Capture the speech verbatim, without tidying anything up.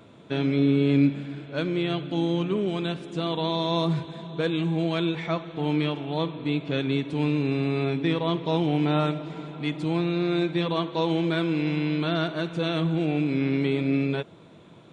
أم يقولون افتراه بل هو الحق من ربك لتنذر قوما لتنذر قوما ما أتاهم من